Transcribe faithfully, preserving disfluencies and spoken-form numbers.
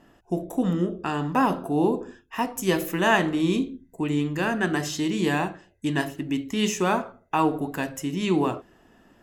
hukumu ambako hatia fulani kulingana na sheria inathibitishwa au kukatiliwa.